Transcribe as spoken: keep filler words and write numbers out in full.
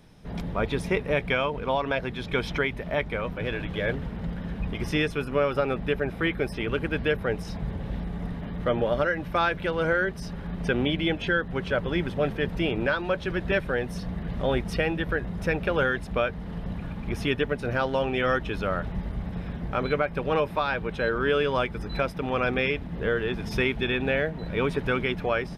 If I just hit echo, it'll automatically just go straight to echo. If I hit it again, you can see this was when I was on a different frequency. Look at the difference from one hundred five kilohertz to medium chirp, which I believe is one fifteen. Not much of a difference, only ten different ten kilohertz, but you can see a difference in how long the arches are. I'm gonna go back to one oh five, which I really like. That's a custom one I made. There it is, it saved it in there. I always hit the OK twice.